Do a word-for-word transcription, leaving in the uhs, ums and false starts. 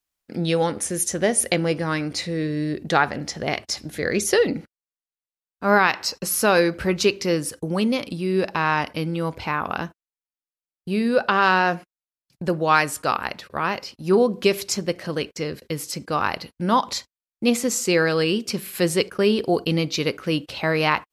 nuances to this, and we're going to dive into that very soon. All right, so projectors, when you are in your power, you are the wise guide, right? Your gift to the collective is to guide, not necessarily to physically or energetically carry out